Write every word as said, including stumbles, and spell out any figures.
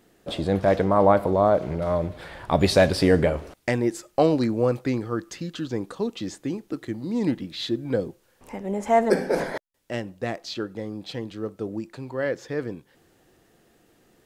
She's impacted my life a lot, and um, I'll be sad to see her go. And it's only one thing her teachers and coaches think the community should know. Heaven is heaven. And that's your Game Changer of the Week. Congrats, Heaven.